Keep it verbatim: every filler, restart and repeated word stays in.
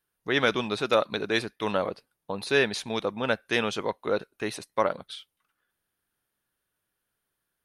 Võime tunda seda, mida teised tunnevad, on see, mis muudab mõned teenusepakkujad teistest paremaks.